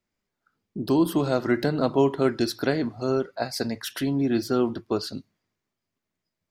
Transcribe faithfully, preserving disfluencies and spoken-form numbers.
Those who have written about her describe her as an extremely reserved person.